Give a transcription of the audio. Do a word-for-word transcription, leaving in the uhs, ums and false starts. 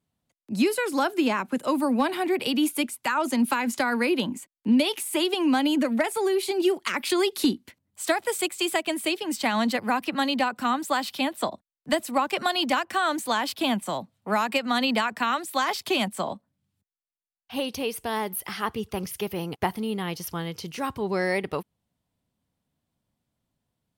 Users love the app with over one hundred eighty-six thousand five-star ratings. Make saving money the resolution you actually keep. Start the sixty-second savings challenge at rocketmoney.com slash cancel. That's rocketmoney.com slash cancel. rocketmoney.com slash cancel. Hey, Taste Buds. Happy Thanksgiving. Bethany and I just wanted to drop a word about